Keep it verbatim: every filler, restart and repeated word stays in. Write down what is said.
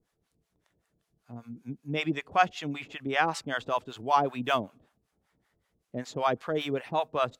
Um, maybe the question we should be asking ourselves is why we don't. And so I pray you would help us